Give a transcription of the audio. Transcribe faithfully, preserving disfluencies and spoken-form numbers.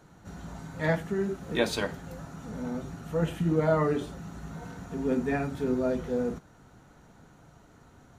After it? Yes, sir. Uh, first few hours, it went down to like a